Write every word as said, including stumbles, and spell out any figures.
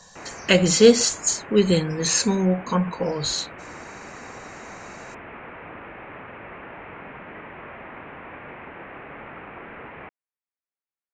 exists within the small concourse.